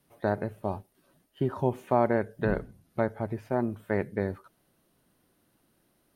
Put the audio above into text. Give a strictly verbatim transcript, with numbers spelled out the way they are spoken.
Of that effort, he co-founded the bipartisan Faith Days.